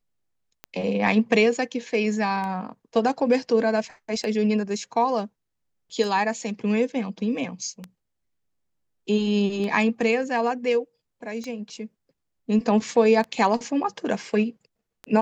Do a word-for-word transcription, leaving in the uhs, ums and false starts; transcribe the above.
É a empresa que fez a, toda a cobertura da festa junina da escola, que lá era sempre um evento imenso. E a empresa, ela deu pra gente. Então foi aquela formatura, foi,